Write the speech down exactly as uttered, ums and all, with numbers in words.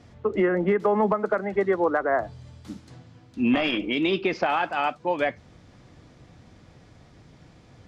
तो ये, ये दोनों बंद करने के लिए बोला गया है? नहीं, इन्हीं के साथ आपको